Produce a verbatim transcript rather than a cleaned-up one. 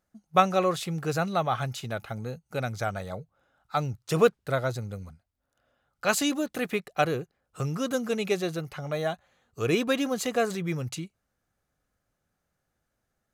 बांगाल'रसिम गोजान लामा हान्थिना थांनो गोनां जानायाव आं जोबोद रागा जोंदोंमोन। गासैबो ट्रेफिक आरो होंगो-दोंगोनि गेजेरजों थांनाया ओरैबायदि मोनसे गाज्रि बिमोन्थि!